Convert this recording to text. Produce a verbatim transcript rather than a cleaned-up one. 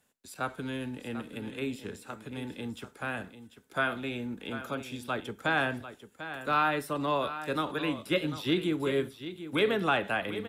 It's happening in, in Asia. It's happening in Japan. Apparently in, in countries like Japan, guys are not, they're not really getting jiggy with women like that anymore.